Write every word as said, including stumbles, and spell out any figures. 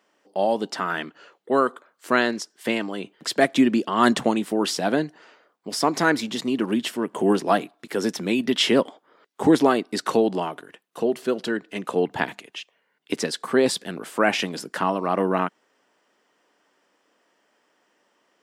all the time. Work, friends, family expect you to be on twenty-four seven. Well, sometimes you just need to reach for a Coors Light because it's made to chill. Coors Light is cold lagered, cold filtered, and cold packaged. It's as crisp and refreshing as the Colorado Rock.